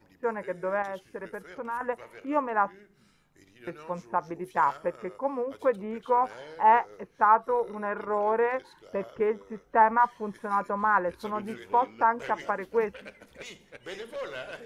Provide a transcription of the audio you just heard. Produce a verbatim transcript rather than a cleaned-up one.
che doveva essere personale, io me la responsabilità, perché comunque dico è stato un errore, perché il sistema ha funzionato male. Sono disposta anche a fare questo.